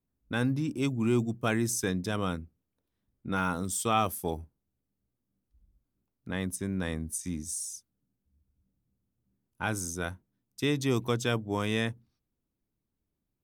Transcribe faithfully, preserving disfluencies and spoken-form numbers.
na ndị egwuregwu Paris Saint-Germain na nso afọ nineteen nineties. Azịza: J J Okocha bụ onye